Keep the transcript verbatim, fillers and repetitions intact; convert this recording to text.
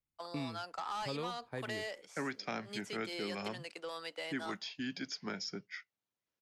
あの、な Mm. んか、あ、Hello? 今 Hi, こ Vinay. れ Every time に he つい heard the てやってるん alarm, だけど、みたい he な。would heed its message